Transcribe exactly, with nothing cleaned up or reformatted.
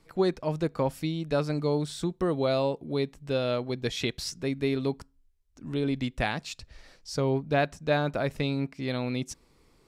liquid of the coffee doesn't go super well with the with the chips. They they look really detached. So that that I think, you know, needs